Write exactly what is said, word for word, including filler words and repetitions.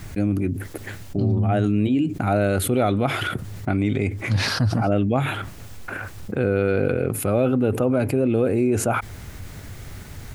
جامد جدا. وعلى النيل، على سوري على البحر، على النيل ايه على البحر. آه، فواخده طابع كده اللي هو ايه، صح